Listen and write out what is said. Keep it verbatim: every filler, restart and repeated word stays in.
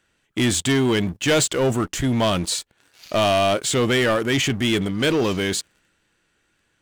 is due in just over two months. Uh, so they are they should be in the middle of this.